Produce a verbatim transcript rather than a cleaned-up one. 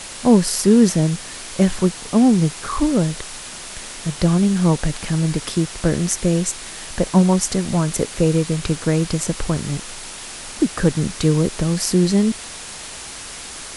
Oh, Susan, if we only could! A dawning hope had come into Keith Burton's face, but almost at once it faded into gray disappointment. We couldn't do it, though, Susan.